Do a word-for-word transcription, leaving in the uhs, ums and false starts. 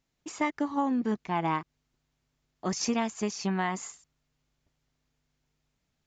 対策本部からお知らせします。